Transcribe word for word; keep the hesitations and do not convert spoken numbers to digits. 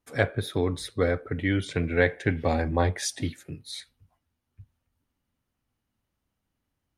Both episodes were produced and directed by Mike Stephens.